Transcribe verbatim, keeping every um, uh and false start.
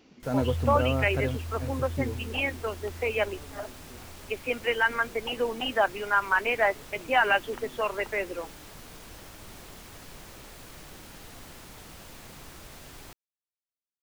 apostólica y de sus profundos sentimientos de fe y amistad, que siempre la han mantenido unida de una manera especial al sucesor de Pedro.